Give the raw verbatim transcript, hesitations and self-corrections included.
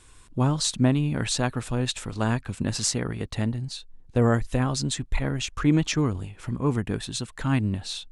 Whilst many are sacrificed for lack of necessary attendance, there are thousands who perish prematurely from overdoses of kindness,